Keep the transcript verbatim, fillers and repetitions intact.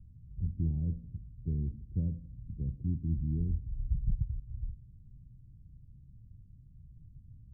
At night they spread their sleeping gear